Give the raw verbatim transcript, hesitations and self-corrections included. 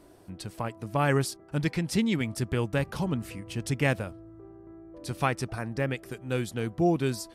to fight the virus and are continuing to build their common future together. To fight a pandemic that knows no borders,